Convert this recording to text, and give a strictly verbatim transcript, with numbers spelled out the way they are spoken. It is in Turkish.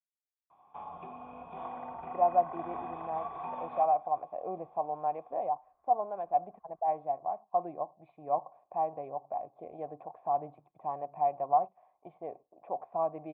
Biraz daha deri ürünler, işte, eşyalar falan mesela öyle salonlar yapılıyor ya. Salonda mesela bir tane berjer var, halı yok, bir şey yok, perde yok belki ya da çok sadecik bir tane perde var. İşte, çok sade bir